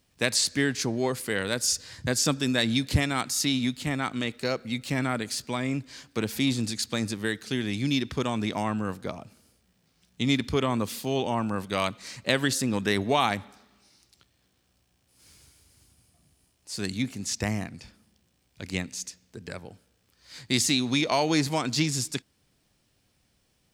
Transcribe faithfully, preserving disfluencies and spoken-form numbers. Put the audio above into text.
That's spiritual warfare. That's, that's something that you cannot see, you cannot make up, you cannot explain. But Ephesians explains it very clearly. You need to put on the armor of God. You need to put on the full armor of God every single day. Why? So that you can stand against the devil. You see, we always want Jesus to